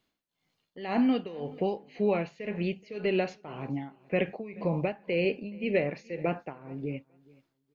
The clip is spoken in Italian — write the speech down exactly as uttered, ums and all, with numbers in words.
L'anno dopo fu al servizio della Spagna, per cui combatté in diverse battaglie.